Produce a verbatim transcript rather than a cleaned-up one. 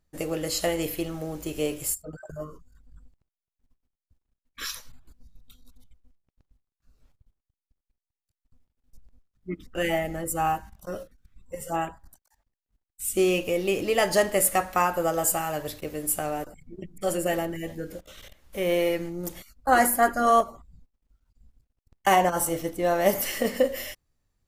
quelle scene dei film muti che, che sono... Il treno, esatto, esatto. Sì, che lì, lì la gente è scappata dalla sala perché pensava, non so se sai l'aneddoto. Ehm, no, è stato... Eh no, sì, effettivamente.